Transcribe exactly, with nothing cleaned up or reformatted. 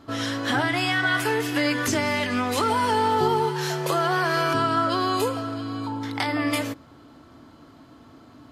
Honey, I'm a perfect ten. Whoa, whoa. And if